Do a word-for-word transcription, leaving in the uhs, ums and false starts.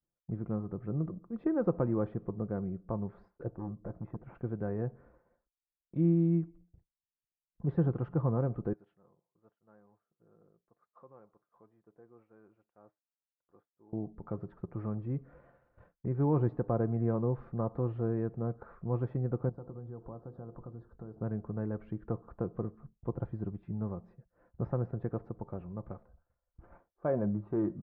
Nie wygląda dobrze. No, ziemia zapaliła się pod nogami panów z Apple, tak mi się troszkę wydaje. I myślę, że troszkę honorem tutaj zaczynają, zaczynają pod honorem podchodzić do tego, że, że czas po prostu pokazać, kto tu rządzi i wyłożyć te parę milionów na to, że jednak może się nie do końca to będzie opłacać, ale pokazać, kto jest na rynku najlepszy i kto, kto potrafi zrobić innowacje. No sam jestem ciekaw, co pokażą, naprawdę. Fajne bicie,